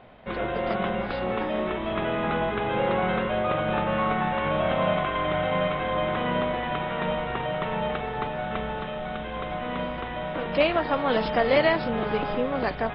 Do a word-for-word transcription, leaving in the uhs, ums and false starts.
Ok, bajamos la escalera y nos dirigimos acá